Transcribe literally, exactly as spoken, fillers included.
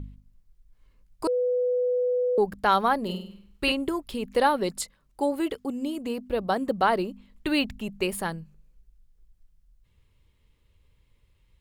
ਕੁਝ ਉਪਭੋਗਤਾਵਾਂ ਨੇ ਪੇਂਡੂ ਖੇਤਰਾਂ ਵਿੱਚ ਕੋਵਿਡ ਉੱਨੀ ਦੇ ਪ੍ਰਬੰਧ ਬਾਰੇ ਟਵੀਟ ਕੀਤੇ ਸਨ।